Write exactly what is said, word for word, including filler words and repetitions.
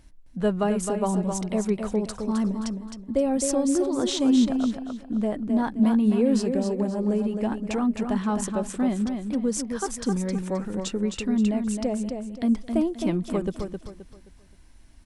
The vice of almost every cold climate, they are so little ashamed of, that not many years ago when a lady got drunk at the house of a friend, it was customary for her to return next day and thank him for the